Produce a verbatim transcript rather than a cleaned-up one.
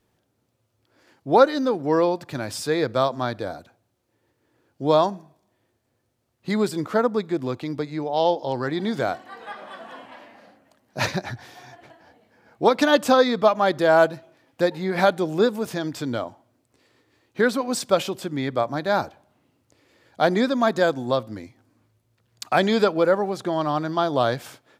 What in the world can I say about my dad? Well, he was incredibly good looking, but you all already knew that. What can I tell you about my dad that you had to live with him to know? Here's what was special to me about my dad. I knew that my dad loved me. I knew that whatever was going on in my life,